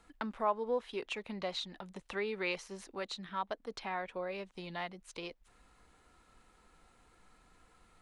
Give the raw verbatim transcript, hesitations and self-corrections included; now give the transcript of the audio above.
and probable future condition of the three races which inhabit the territory of the United States.